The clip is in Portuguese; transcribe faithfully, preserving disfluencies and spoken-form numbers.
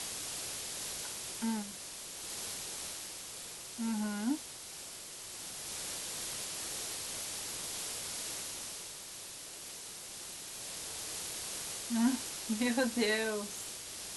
Hum. Uhum. Hum, meu Deus.